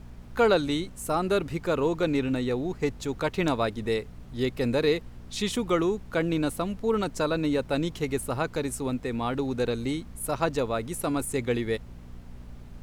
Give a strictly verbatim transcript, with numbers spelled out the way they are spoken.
ಮಕ್ಕಳಲ್ಲಿ ಸಾಂದರ್ಭಿಕ ರೋಗನಿರ್ಣಯವು ಹೆಚ್ಚು ಕಠಿಣವಾಗಿದೆ, ಏಕೆಂದರೆ ಶಿಶುಗಳು ಕಣ್ಣಿನ ಸಂಪೂರ್ಣ ಚಲನೆಯ ತನಿಖೆಗೆ ಸಹಕರಿಸುವಂತೆ ಮಾಡುವುದರಲ್ಲಿ ಸಹಜವಾಗಿ ಸಮಸ್ಯೆಗಳಿವೆ.